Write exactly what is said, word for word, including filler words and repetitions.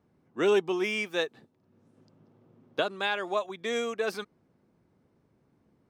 really believe that doesn't matter what we do, doesn't